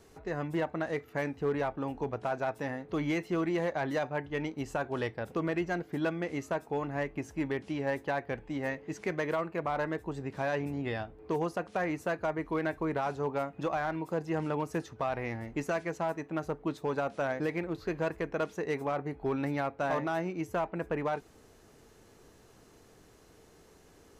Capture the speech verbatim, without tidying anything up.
हम भी अपना एक फैन थ्योरी आप लोगों को बता जाते हैं। तो ये थ्योरी है आलिया भट्ट यानी ईशा को लेकर। तो मेरी जान, फिल्म में ईशा कौन है, किसकी बेटी है, क्या करती है, इसके बैकग्राउंड के बारे में कुछ दिखाया ही नहीं गया। तो हो सकता है ईशा का भी कोई ना कोई राज होगा जो अयान मुखर्जी हम लोगों से छुपा रहे हैं। ईशा के साथ इतना सब कुछ हो जाता है लेकिन उसके घर के तरफ से एक बार भी कॉल नहीं आता है और ना ही ईशा अपने परिवार